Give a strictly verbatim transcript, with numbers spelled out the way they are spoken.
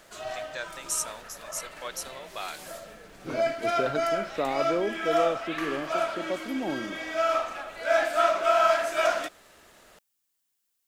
Tem que ter atenção, senão você pode ser roubado. Você é responsável pela segurança do seu patrimônio.